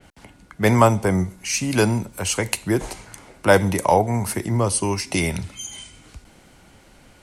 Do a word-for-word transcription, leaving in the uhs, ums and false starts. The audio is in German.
Wenn man beim Schielen erschreckt wird, bleiben die Augen für immer so stehen.